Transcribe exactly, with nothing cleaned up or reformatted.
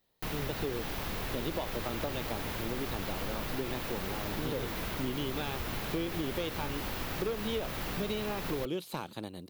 ก็คืออย่างที่บอกไปตอนต้นรายการมันไม่มีทางจากแล้วเรื่องน่ากลัวของเราที่หนีหนีมาคือหนีไปทางเรื่องที่แบบไม่ได้น่ากลัวเลือดสาดขนาดนั้น